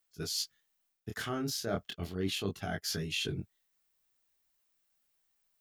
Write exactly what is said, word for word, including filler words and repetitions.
this, the concept of racial taxation